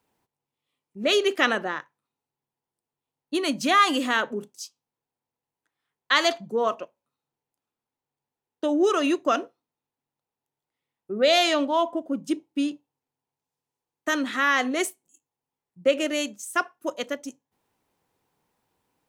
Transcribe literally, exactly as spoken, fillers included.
Leydi Canada ina jaangi haa ɓurti alet gooto to wuro Yukon weeyo ngo koko jippi tan haa lesɗi degereji sappo e tati